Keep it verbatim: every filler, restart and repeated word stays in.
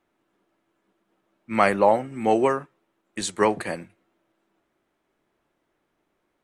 My lawn-mower is broken.